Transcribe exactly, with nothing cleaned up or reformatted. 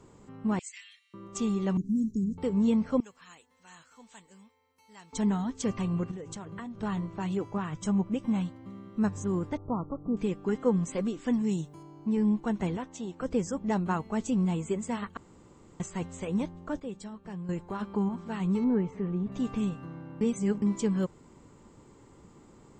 Ngoài ra, chỉ là một nguyên tố tự nhiên không độc hại và không phản ứng, làm cho nó trở thành một lựa chọn an toàn và hiệu quả cho mục đích này. Mặc dù tất cả các thi thể cuối cùng sẽ bị phân hủy, nhưng quan tài lót chỉ có thể giúp đảm bảo quá trình này diễn ra sạch sẽ nhất có thể cho cả người quá cố và những người xử lý thi thể. Ví dụ trường hợp